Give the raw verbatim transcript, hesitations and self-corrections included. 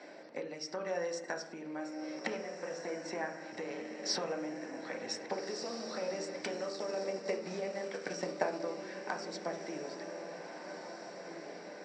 En la historia de estas firmas tienen presencia de solamente mujeres, porque son mujeres que no solamente vienen representando a sus partidos,